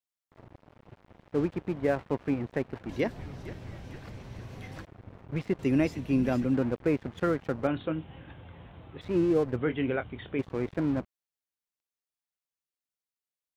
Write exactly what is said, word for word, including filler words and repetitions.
The Wikipedia for Free Encyclopedia. Visit the United Kingdom, London, the place of Sir Richard Branson, the C E O of the Virgin Galactic Space Tourism.